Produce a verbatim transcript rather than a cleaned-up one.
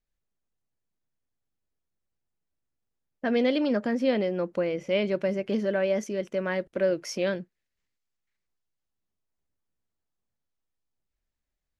También eliminó canciones, no puede ser. Yo pensé que solo había sido el tema de producción.